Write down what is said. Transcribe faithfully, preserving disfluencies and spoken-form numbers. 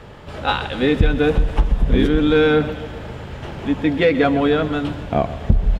Nej, vet jag inte. Vi är väl uh, lite geggamoja, men... Ja.